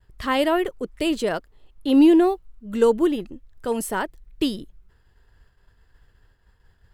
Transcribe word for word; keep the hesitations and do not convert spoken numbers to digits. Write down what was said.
Thyroid उत्तेजक immunoglobulin कंसात T.